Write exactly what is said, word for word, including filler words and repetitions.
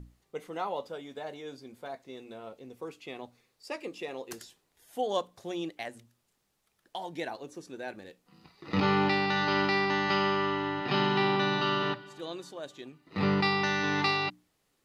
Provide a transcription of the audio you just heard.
But for now, I'll tell you that is, in fact, in uh, in the first channel. Second channel is full up clean as all get out. Let's listen to that a minute. Still on the Celestion.